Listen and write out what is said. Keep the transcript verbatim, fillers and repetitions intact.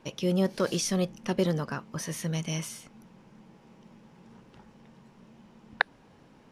牛乳と一緒に食べるのがおすすめです。